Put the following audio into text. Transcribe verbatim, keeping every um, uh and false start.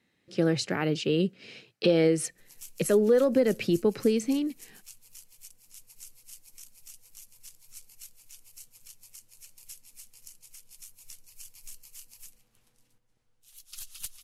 particular strategy is it's a little bit of people pleasing.